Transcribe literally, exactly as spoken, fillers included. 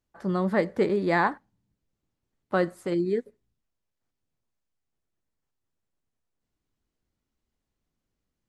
Tu não vai ter I A? Pode ser isso?